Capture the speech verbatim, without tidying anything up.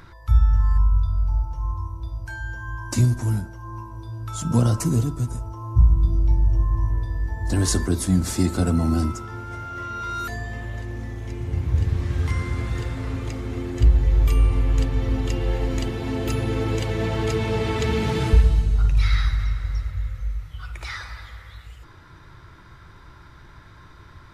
Timpul zboară atât de repede. Trebuie să prețuim fiecare moment.